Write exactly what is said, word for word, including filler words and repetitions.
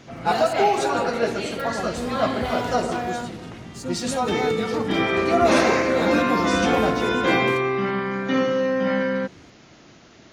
А потом уже доказать, что все поставить, спина прикладь, таз запустить. Если смотри, я держу, я разу, я не могу, с чего начать?